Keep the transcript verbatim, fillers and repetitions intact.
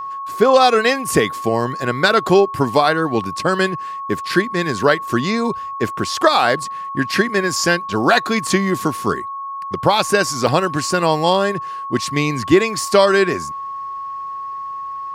Fill out an intake form, and a medical provider will determine if treatment is right for you. If prescribed, your treatment is sent directly to you for free. The process is one hundred percent online, which means getting started is